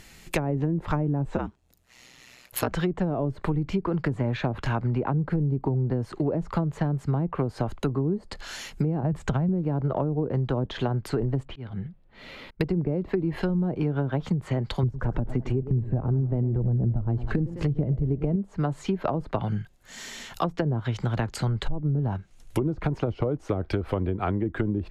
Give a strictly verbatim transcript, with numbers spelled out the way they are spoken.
Geiseln freilasse. Vertreter aus Politik und Gesellschaft haben die Ankündigung des U S-Konzerns Microsoft begrüßt, mehr als drei Milliarden Euro in Deutschland zu investieren. Mit dem Geld will die Firma ihre Rechenzentrumskapazitäten für Anwendungen im Bereich künstlicher Intelligenz massiv ausbauen. Aus der Nachrichtenredaktion Torben Müller. Bundeskanzler Scholz sagte von den angekündigten